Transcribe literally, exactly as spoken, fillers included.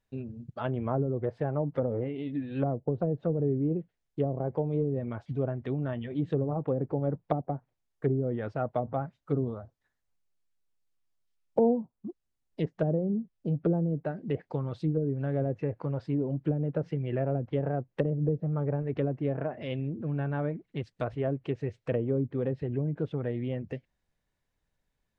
mm, animal o lo que sea, ¿no? Pero eh, la cosa es sobrevivir y ahorrar comida y demás durante un año y solo vas a poder comer papa criolla, o sea, papa cruda. O estar en un planeta desconocido, de una galaxia desconocida, un planeta similar a la Tierra, tres veces más grande que la Tierra, en una nave espacial que se estrelló y tú eres el único sobreviviente.